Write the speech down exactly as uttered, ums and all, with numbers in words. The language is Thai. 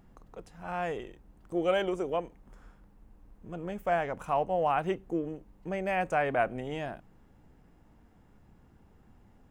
ก็ใช่กูก็เลยรู้สึกว่ามันไม่แฟร์กับเขาปะวะที่กูไม่แน่ใจแบบนี้อ่ะ